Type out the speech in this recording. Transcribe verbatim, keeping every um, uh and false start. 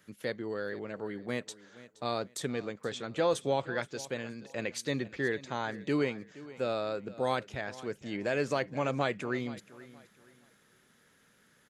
in February whenever we went uh, to Midland Christian. I'm jealous Walker got to spend an, an extended period of time doing the the broadcast with you. That is like one of my dreams.